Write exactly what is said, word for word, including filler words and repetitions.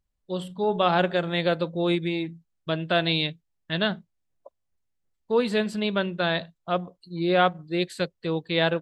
उसको बाहर करने का तो कोई भी बनता नहीं है, है ना। कोई सेंस नहीं बनता है। अब ये आप देख सकते हो कि यार